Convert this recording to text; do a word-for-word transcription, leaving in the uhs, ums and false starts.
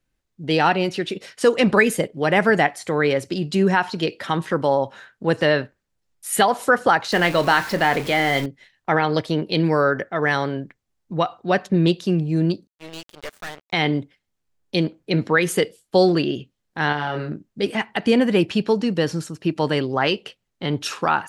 the audience you're choosing. So embrace it, whatever that story is, but you do have to get comfortable with a self-reflection. I go back to that again around looking inward, around what what's making you unique, unique and different, and in embrace it fully. Um, at the end of the day, people do business with people they like and trust.